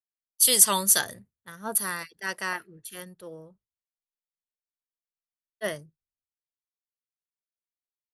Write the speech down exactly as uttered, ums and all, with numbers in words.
去冲绳，然后才大概五千多。对，